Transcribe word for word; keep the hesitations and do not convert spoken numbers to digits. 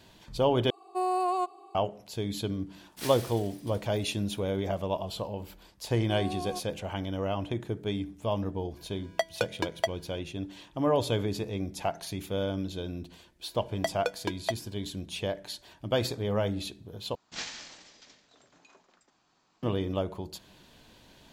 So all we do out to some local locations where we have a lot of sort of teenagers, et cetera, hanging around who could be vulnerable to sexual exploitation. And we're also visiting taxi firms and stopping taxis just to do some checks and basically arrange sort of in local. T-